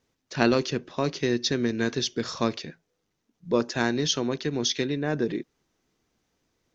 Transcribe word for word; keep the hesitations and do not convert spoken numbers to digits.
طلا که پاکه چه منتش به خاکه. با طعنه شما که مشکلی ندارید.